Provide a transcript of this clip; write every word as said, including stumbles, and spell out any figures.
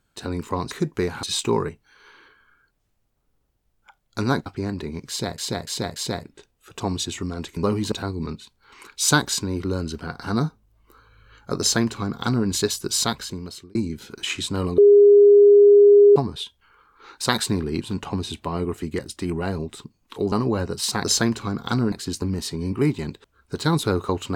telling France could be a happy story. And that happy ending, except, except, except, except for Thomas's romantic and though his entanglements. Saxony learns about Anna. At the same time, Anna insists that Saxony must leave as she's no longer Thomas. Saxony leaves and Thomas's biography gets derailed, all unaware that Sax- at the same time Anna is the missing ingredient. The townsfolk alternate